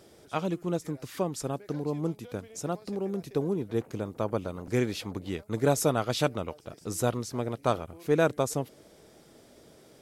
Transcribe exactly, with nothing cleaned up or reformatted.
agali kuna stan tafam sanat tumuro mintitan sanat tumuro mintitan woni deklan taballa nan gari shimbugiye nigra sana gashadna lokta zarnis magna tagara felar tasam